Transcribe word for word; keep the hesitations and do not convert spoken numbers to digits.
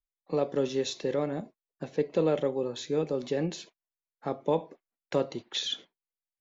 La progesterona afecta la regulació dels gens apoptòtics.